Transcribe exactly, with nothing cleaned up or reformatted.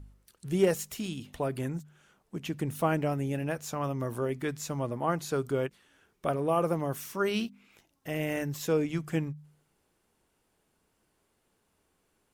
V S T plugins, which you can find on the internet. Some of them are very good, some of them aren't so good, but a lot of them are free, and so you can